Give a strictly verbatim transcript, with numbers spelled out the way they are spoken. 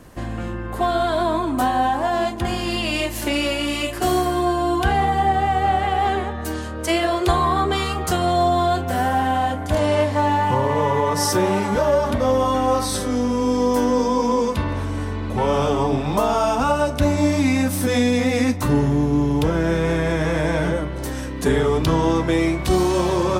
Quão magnífico é teu nome em toda a terra, ó Senhor nosso. Quão magnífico é teu nome em toda